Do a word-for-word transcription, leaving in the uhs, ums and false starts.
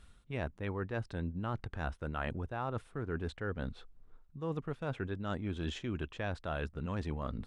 Yet they were destined not to pass the night without a further disturbance, though the professor did not use his shoe to chastise the noisy ones.